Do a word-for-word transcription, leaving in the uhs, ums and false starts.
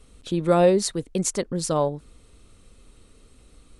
She rose with instant resolve.